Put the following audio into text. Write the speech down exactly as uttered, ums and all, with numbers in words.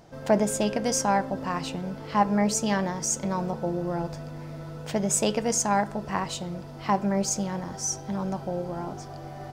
For the sake of his sorrowful passion, have mercy on us and on the whole world. For the sake of his sorrowful passion, have mercy on us and on the whole world.